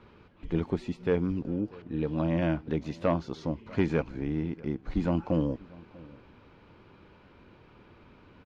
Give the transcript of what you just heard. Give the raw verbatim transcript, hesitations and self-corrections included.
de l'écosystème où les moyens d'existence sont préservés et pris en compte.